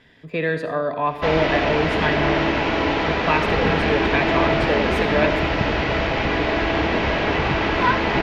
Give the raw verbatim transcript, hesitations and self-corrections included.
Applicators are awful. I always find them the plastic things you attach on to cigarettes.